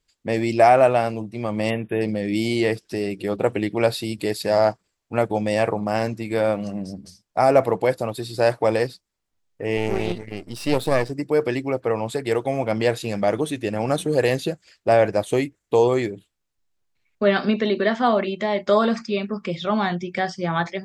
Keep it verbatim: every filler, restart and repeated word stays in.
Me vi La La Land últimamente, me vi este, que otra película así que sea una comedia romántica. mm, Ah, La Propuesta, no sé si sabes cuál es. Uy, Eh, y sí, o sea, ese tipo de películas, pero no sé, quiero como cambiar. Sin embargo, si tienes una sugerencia, la verdad soy todo oídos. bueno, mi película favorita de todos los tiempos, que es romántica, se llama Tres